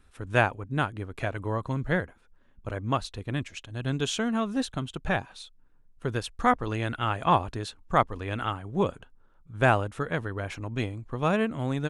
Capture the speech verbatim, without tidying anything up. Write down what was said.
for that would not give a categorical imperative, but I must take an interest in it and discern how this comes to pass. For this properly an I ought is properly an I would, valid for every rational being, provided only that